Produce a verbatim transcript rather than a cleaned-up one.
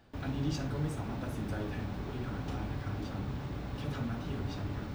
อันนี้ดิฉันก็ไม่สามารถตัดสินใจแทนผู้บริหารได้นะครับดิฉันแค่ทำหน้าที่ของดิฉันครับ